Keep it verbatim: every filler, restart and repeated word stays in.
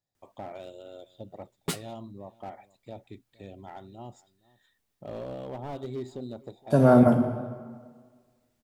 واقع خبرة حياة، من واقع احتكاكك مع الناس، وهذه سنة الحياة. تماما.